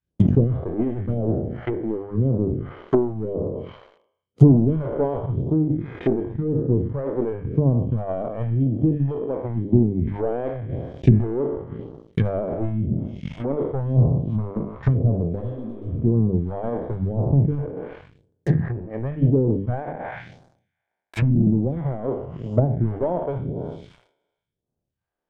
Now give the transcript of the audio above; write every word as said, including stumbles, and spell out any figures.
trust that we have, that we remember, who, uh, who went across the street to the church with President Trump, uh, and he didn't look like he was being dragged to do it. Uh, he went across, uh, Trump had the band during the riots in Washington, and then he goes back to the White House, back to his office,